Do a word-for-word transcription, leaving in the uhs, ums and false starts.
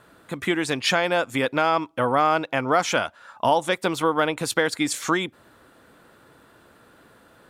computers in China, Vietnam, Iran, and Russia. All victims were running Kaspersky's free